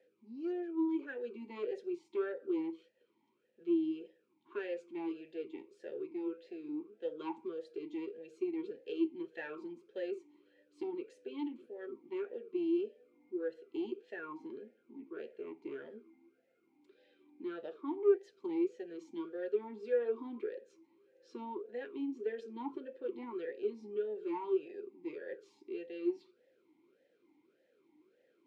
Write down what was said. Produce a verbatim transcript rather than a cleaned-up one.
Usually how we do that is we start with the highest value digit. So we go to the leftmost digit and we see there's an eight in the thousands place. So in expanded form, that would be worth eight thousand. We'd write that down. Now the hundredths place in this number, there are zero hundredths. So that means there's nothing to put down. There is no value there. It's, it is